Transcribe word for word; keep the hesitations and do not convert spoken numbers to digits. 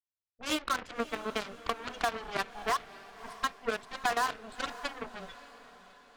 Gehien kontsumitzen diren komunikabideak dira, espazio estalara isurtzen dutena.